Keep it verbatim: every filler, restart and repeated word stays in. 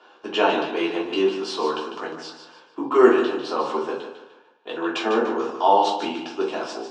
The giant bade him give the sword to the prince, who girded himself with it, and returned with all speed to the castle.